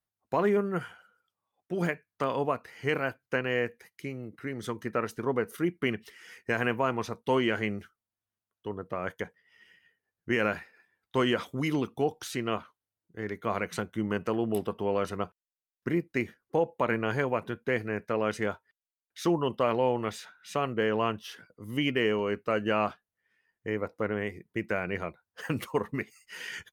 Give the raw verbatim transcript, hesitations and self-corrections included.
Paljon puhetta ovat herättäneet King Crimson-kitaristi Robert Frippin ja hänen vaimonsa Toijahin, tunnetaan ehkä vielä Toija Wilcoxina, eli kahdeksankymmentäluvulta tuollaisena brittipopparina. He ovat nyt tehneet tällaisia sunnuntai-lounas Sunday Lunch-videoita ja eivät mitään ihan normi